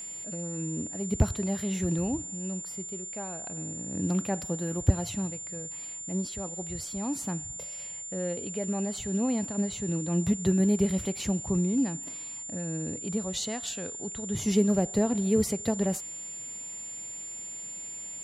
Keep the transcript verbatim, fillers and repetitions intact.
euh, avec des partenaires régionaux. Donc, c'était le cas euh, dans le cadre de l'opération avec euh, la mission Agrobiosciences, euh, également nationaux et internationaux, dans le but de mener des réflexions communes euh, et des recherches autour de sujets novateurs liés au secteur de la santé.